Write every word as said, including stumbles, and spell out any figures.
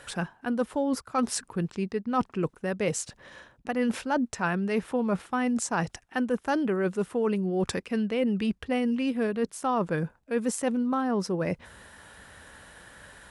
and the falls consequently did not look their best. But in flood time they form a fine sight, and the thunder of the falling water can then be plainly heard at Tsavo, over seven miles away.